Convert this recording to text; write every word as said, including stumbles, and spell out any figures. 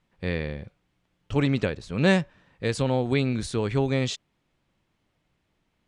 えー、鳥みたいですよね。えー、そのウィングスを表現し